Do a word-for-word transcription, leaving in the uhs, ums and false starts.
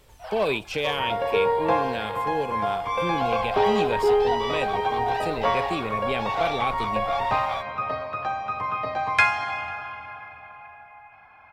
Poi c'è anche una forma più negativa, secondo me, delle connotazioni negative, ne abbiamo parlato, di